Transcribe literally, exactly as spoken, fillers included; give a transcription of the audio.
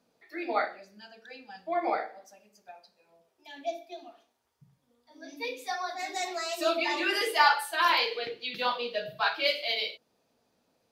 Three more. There's another green one. Four more. Looks like it's about to go. No, just two more. It looks like someone's landing. So if you do this outside, when you don't need the bucket and it